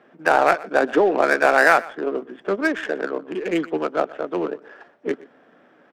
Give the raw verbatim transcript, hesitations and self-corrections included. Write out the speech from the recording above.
da, da giovane, da ragazzo, io l'ho visto crescere, l'ho visto, e come calciatore, e